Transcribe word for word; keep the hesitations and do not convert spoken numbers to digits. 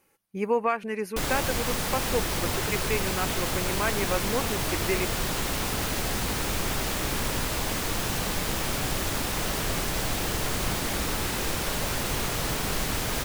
Его важные результаты будут способствовать укреплению нашего понимания возможностей для лечения.